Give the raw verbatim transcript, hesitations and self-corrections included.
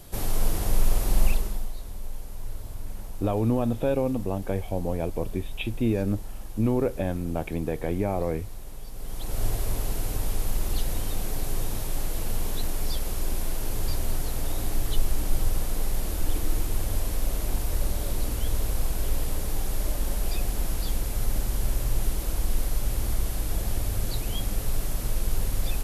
La unuan feron blankaj homoj alportis ĉi tien nur en la kvindekaj jaroj.